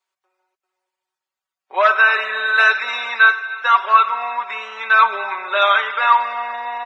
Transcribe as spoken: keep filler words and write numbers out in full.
وذر الذين اتخذوا دينهم لعبا